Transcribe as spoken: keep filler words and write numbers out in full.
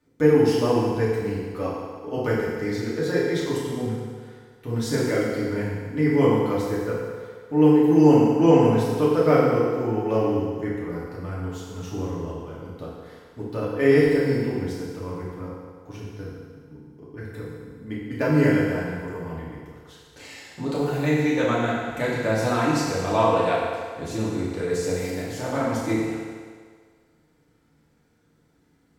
peruslaulutekniikka opetettiin. Ja se iskostui mun tuonne selkäytimeen niin voimakkaasti, että mulla on niin luon, luonnollista. Totta kai mulla kuuluu laulun vibra, että mä en ole sellainen suora laulaja, mutta, mutta ei ehkä niin tunnistettava vibra kuin sitten ehkä mitä mielletään niin romaanivibraksi. Mutta kunhan ei riittävän käytetään sanaa iskelmälaulaja sinun yhteydessä, niin sä varmasti